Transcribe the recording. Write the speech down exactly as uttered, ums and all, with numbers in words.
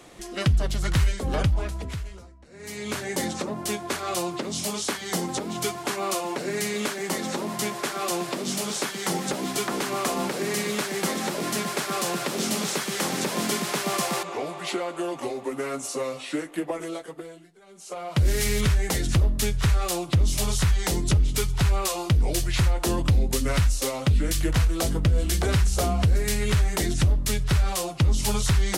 Left touches a key, like what? Hey ladies, drop it down. Just wanna see you touch the ground. Hey ladies, drop it down. Just wanna see you touch the ground. Hey ladies, drop it down. Just wanna see you touch the ground. Don't be shy, girl, go bonanza. Shake your body like a belly dancer. Hey ladies, drop it down. Just wanna see you touch the ground. Don't be shy, girl, go bonanza. Shake your body like a belly dancer. Hey ladies, drop it down. Just wanna see you